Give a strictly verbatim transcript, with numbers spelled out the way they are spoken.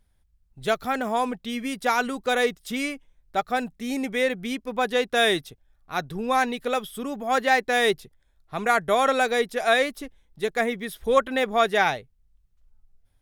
जखन हम टीवी चालू करैत छी तखन तीन बेर बीप बजैत अछि आ धुआँ निकलब शुरू भऽ जाइत अछि। हमरा डर लगैत अछि जे कहीं विस्फोट ने भऽ जाय।